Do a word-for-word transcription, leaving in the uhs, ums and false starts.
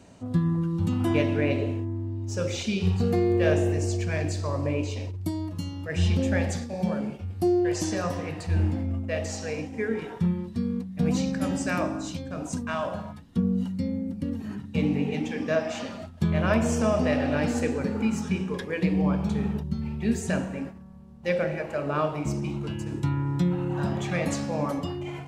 Get ready. So she does this transformation where she transformed herself into that slave period. And when she comes out, she comes out in the introduction. And I saw that and I said, well, if these people really want to do something, they're going to have to allow these people to uh, transform